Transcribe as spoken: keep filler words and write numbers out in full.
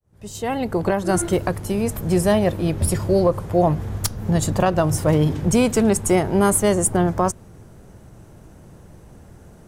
Пещальников – гражданский активист, дизайнер и психолог по, значит, родам своей деятельности. На связи с нами